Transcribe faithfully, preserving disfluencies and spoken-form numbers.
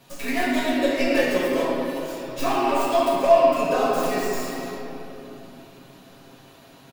Creating the image of God. John was not born to doubt Jesus.